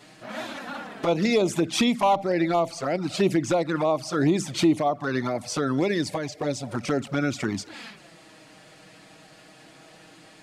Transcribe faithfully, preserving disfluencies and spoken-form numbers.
But he is the chief operating officer. I'm the chief executive officer. He's the chief operating officer. And Winnie is vice president for church ministries.